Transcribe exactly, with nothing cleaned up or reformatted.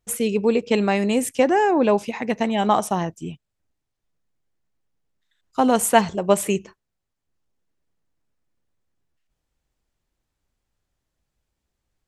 بس يجيبوا لك المايونيز كده، ولو في حاجة تانية ناقصة هاتيها. خلاص، سهلة بسيطة.